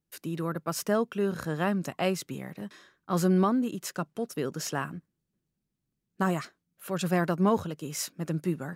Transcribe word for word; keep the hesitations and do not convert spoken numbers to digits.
of die door de pastelkleurige ruimte ijsbeerde, als een man die iets kapot wilde slaan. Nou ja, voor zover dat mogelijk is met een puber.